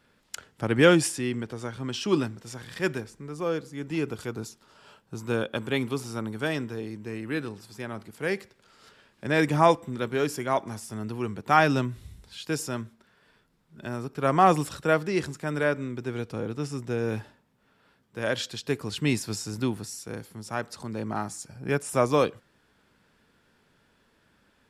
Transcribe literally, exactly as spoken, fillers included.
Für Rabbi Yossi mit der Sache Meschulem, mit der Sache Chiddes. Und das ist die Idee der Chiddes. Er bringt, was es an gewähnt, die, die Riddles, was jener hat gefragt. Und er hat gehalten, Rabbi Yossi gehalten, hast du an der Wurren beteilen, stissem. Er sagt, er Masel, ich treffe dich, und es kann reden, bei der Teure. Das ist der der erste Stickel Schmies, was es du, was äh, fünf Sekunden im Maße. Jetzt ist das so.